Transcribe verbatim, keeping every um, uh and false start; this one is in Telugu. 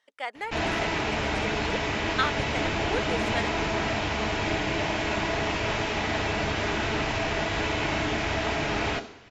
కర్ణాటక సంగీత ఆమె తన పూర్తి స్వరం